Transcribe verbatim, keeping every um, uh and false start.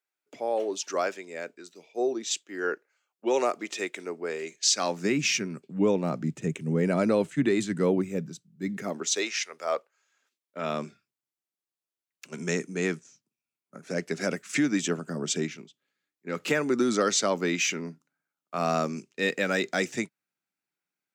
Paul is driving at is the Holy Spirit will not be taken away. Salvation will not be taken away. Now, I know a few days ago we had this big conversation about, um, it may, may have, in fact, I've had a few of these different conversations. You know, can we lose our salvation? Um, and, and I, I think